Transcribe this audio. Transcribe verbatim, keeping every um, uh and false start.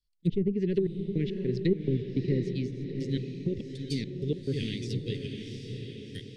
which I think is another reason why his big because he's, he's not, you know, a little guy, something.